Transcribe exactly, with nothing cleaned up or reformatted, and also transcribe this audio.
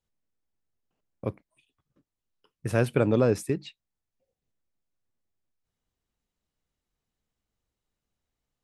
Ok, ¿estás esperando la de Stitch?